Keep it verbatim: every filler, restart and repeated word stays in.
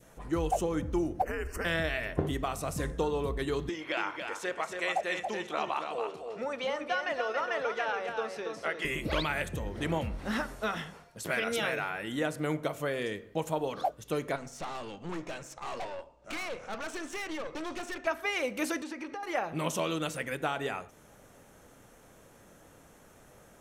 Yo soy tu jefe y vas a hacer todo lo que yo diga. Que sepas que este es tu trabajo. Muy bien, dámelo, dámelo ya, entonces. Aquí, toma esto, Dimon. Espera, Genial. espera, y hazme un café, por favor. Estoy cansado, muy cansado. ¿Qué? ¿Hablas en serio? Tengo que hacer café, que soy tu secretaria. No solo una secretaria.